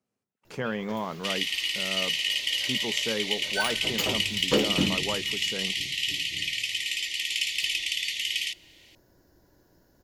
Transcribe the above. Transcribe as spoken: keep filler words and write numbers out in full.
carrying on, right? Uh, people say, well, why can't something be done? My wife was saying,